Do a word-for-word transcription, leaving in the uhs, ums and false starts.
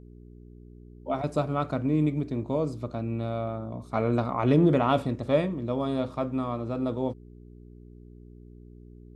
واحد صاحبي معاه كارنيه نجمة إنقاذ، فكان آه، عل- علمني بالعافية، أنت فاهم اللي هو خدنا نزلنا جوه.